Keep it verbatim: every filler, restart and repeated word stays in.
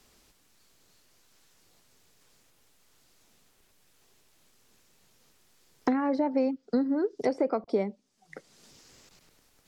Ah, já vi. Uhum, eu sei qual que é.